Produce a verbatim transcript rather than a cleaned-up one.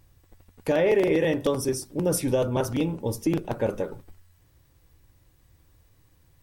Caere era entonces una ciudad más bien hostil a Cartago.